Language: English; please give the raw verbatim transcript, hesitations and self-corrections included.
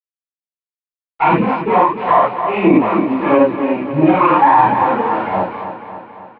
I just don't trust anyone who says they never had heart attack.